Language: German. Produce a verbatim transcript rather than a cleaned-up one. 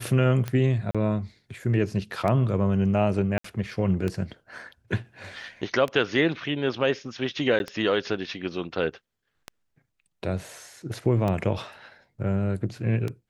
irgendwie, aber ich fühle mich jetzt nicht krank, aber meine Nase nervt mich schon ein bisschen. Ich glaube, der Seelenfrieden ist meistens wichtiger als die äußerliche Gesundheit. Das ist wohl wahr, doch. Da gibt es